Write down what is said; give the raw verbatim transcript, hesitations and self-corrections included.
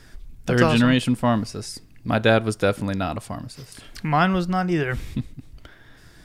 Third awesome. generation pharmacist. My dad was definitely not a pharmacist. Mine was not either.